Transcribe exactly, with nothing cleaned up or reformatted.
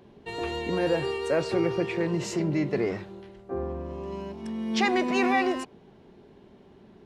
იმერე წარსული ხო ჩვენი სიმდიდრეა. ჩემი პირველი